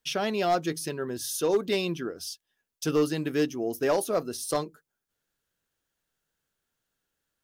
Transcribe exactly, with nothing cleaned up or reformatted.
shiny object syndrome is so dangerous to those individuals. They also have the sunk